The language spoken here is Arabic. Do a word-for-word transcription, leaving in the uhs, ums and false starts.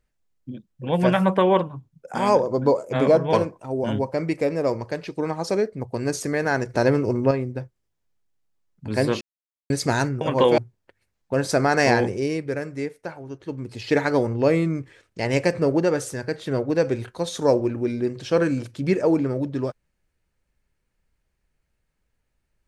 المهم ف ان احنا طورنا اه يعني. ب- ب- آه، بجد انا، المر هو هو مم. كان بيكلمني لو ما كانش كورونا حصلت ما كناش سمعنا عن التعليم الاونلاين ده، ما كانش بالظبط. نسمع عنه هم هو فعلا. طور. كنا سمعنا يعني هو ايه براند يفتح وتطلب تشتري حاجه اونلاين. يعني هي كانت موجوده بس ما كانتش موجوده بالكثره وال... والانتشار الكبير قوي اللي موجود دلوقتي.